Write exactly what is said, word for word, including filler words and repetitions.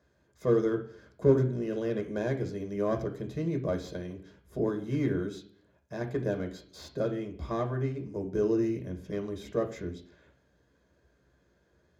Further, quoted in the Atlantic magazine, the author continued by saying, for years, academics studying poverty, mobility, and family structures